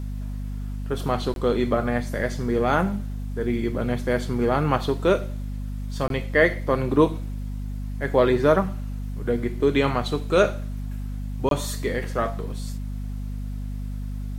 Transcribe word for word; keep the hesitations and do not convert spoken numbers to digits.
terus masuk ke Ibanez T S sembilan, dari Ibanez T S sembilan masuk ke Sonic Cake Tone Group Equalizer, udah gitu dia masuk ke Boss G X seratus.